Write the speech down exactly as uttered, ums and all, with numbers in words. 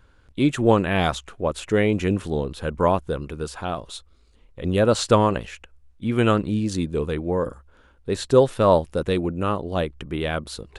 Each one asked what strange influence had brought them to this house, and yet astonished, even uneasy though they were, they still felt that they would not like to be absent.